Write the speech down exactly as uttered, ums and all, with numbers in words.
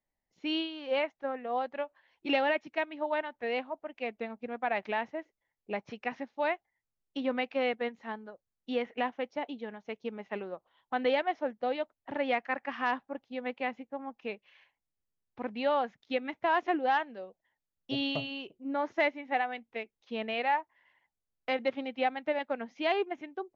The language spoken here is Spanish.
sí, esto, lo otro. Y luego la chica me dijo, bueno, te dejo porque tengo que irme para clases. La chica se fue y yo me quedé pensando, y es la fecha y yo no sé quién me saludó. Cuando ella me soltó, yo reía a carcajadas porque yo me quedé así como que, por Dios, ¿quién me estaba saludando? Y no sé sinceramente quién era. Él definitivamente me conocía y me siento un